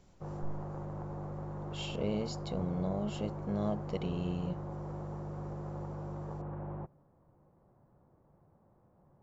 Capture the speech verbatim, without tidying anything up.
шесть умножить на три